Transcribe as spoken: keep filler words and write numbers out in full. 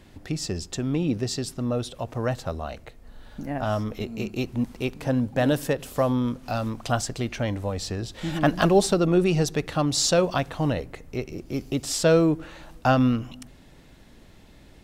pieces. To me, this is the most operetta-like. Yes. Um, it, it, it, it can benefit from um, classically trained voices. Mm-hmm. and, and also the movie has become so iconic. It, it, it's so... Um,